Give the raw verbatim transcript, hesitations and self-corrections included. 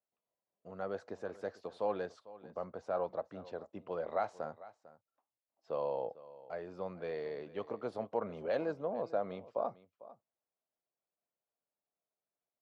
Una vez que es el sexto sol, es, va a empezar otra pinche tipo de raza. So, ahí es donde yo creo que son por niveles, ¿no? O sea, a mí, fuck.